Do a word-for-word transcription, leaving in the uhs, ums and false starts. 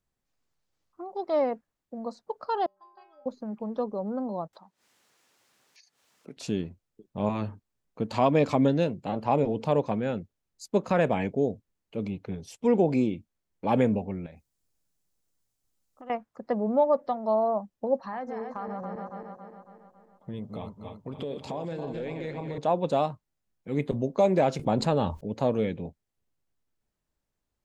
한국에 뭔가 스포카를 곳은 본 적이 없는 것 같아. 그치. 아, 그 다음에 가면은, 난 다음에 오타로 가면, 스프카레 말고, 저기 그 숯불고기 라멘 먹을래. 그래, 그때 못 먹었던 거 먹어봐야지, 다음에는. 그러니까. 우리 또 다음에는 여행 계획 한번 짜보자. 여기 또 못 가는 데 아직 많잖아. 오타루에도.